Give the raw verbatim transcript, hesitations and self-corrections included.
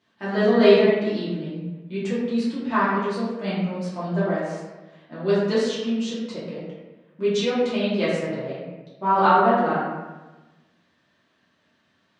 A little later in the evening, you took these two packages of banknotes from the rest, and with this steamship ticket, which you obtained yesterday, while out at lunch,